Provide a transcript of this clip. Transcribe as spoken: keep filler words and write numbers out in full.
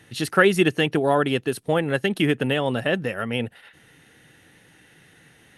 it's just crazy to think that we're already at this point, and I think you hit the nail on the head there. I mean,